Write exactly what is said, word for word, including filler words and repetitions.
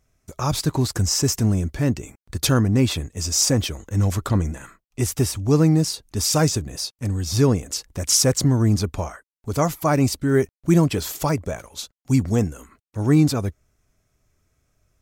The obstacles consistently impending, determination is essential in overcoming them. It's this willingness, decisiveness, and resilience that sets Marines apart. With our fighting spirit, we don't just fight battles, we win them. Marines are the